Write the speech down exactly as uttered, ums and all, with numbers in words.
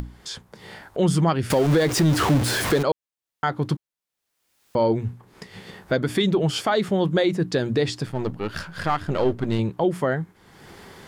Onze marifoon werkte niet goed. Ik ben overgeschakeld op de marifoon. Wij bevinden ons vijfhonderd meter ten westen van de brug. Graag een opening. Over.